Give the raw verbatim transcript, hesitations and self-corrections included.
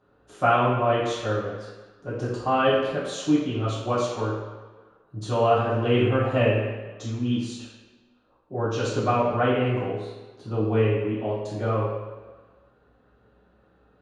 found by experiment, that the tide kept sweeping us westward until it had laid her head due east, or just about right angles to the way we ought to go.